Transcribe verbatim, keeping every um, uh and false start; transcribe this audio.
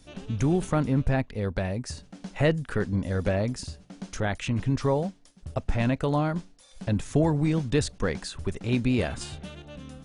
dual front impact airbags, head curtain airbags, traction control, a panic alarm, and four-wheel disc brakes with A B S.